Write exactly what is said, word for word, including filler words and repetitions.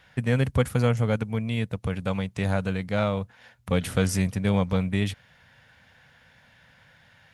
Dependendo, ele pode fazer uma jogada bonita, pode dar uma enterrada legal, pode fazer, entendeu? Uma bandeja.